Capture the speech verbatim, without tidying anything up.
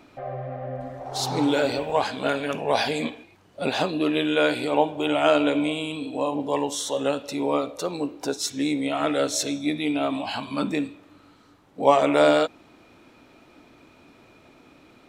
بسم الله الرحمن الرحيم الحمد لله رب العالمين وأفضل الصلاة وأتم التسليم على سيدنا محمد وعلى